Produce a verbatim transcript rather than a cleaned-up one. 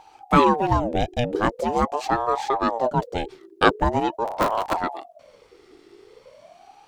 তাই অবিলম্বে এই ভ্রাতৃঘাতী সংঘর্ষ বন্ধ করতে আপনাদেরই উদ্যোগ নিতে হবে।